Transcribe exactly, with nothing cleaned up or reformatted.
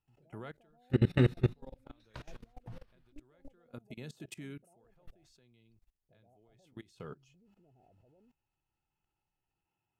director of the Choral Foundation, and the director of the Institute for Healthy Singing and Voice Research.